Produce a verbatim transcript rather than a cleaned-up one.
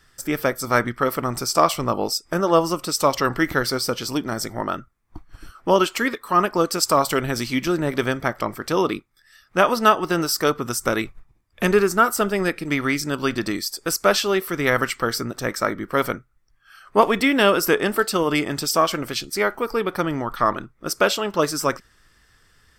the effects of ibuprofen on testosterone levels and the levels of testosterone precursors such as luteinizing hormone. While it is true that chronic low testosterone has a hugely negative impact on fertility, that was not within the scope of the study, and it is not something that can be reasonably deduced, especially for the average person that takes ibuprofen. What we do know is that infertility and testosterone deficiency are quickly becoming more common, especially in places like